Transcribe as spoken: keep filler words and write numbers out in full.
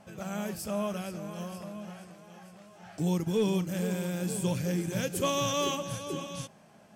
بگذار الله قربون زهیر تو